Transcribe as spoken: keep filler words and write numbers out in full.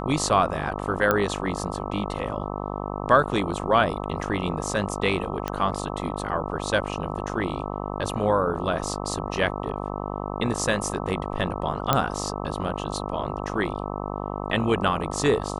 We saw that, for various reasons of detail, Berkeley was right in treating the sense data which constitutes our perception of the tree as more or less subjective, in the sense that they depend upon us as much as upon the tree, and would not exist